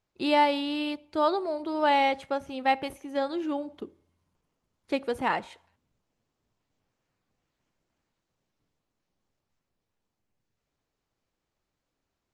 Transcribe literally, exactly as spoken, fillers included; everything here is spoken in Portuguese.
E aí todo mundo é, tipo assim, vai pesquisando junto. O que que você acha?